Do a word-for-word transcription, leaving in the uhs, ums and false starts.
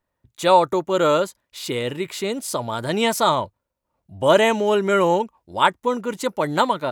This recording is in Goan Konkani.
च्या ऑटोपरस शॅर रिक्षेंत समाधानी आसां हांव. बरें मोल मेळोवंक वांटपण करचें पडना म्हाका.